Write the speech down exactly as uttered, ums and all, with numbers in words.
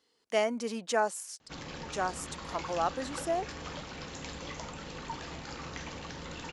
Then did he just, just crumple up, as you said?